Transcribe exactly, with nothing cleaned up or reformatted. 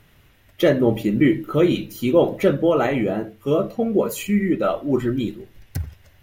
振动频率可以提供振波来源和通过区域的物质密度。